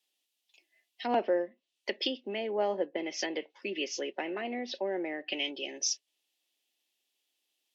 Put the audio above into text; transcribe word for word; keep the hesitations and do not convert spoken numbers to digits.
However, the peak may well have been ascended previously by miners or American Indians.